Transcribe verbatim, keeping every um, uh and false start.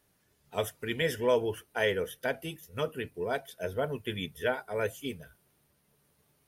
Els primers globus aerostàtics no tripulats es van utilitzar a la Xina.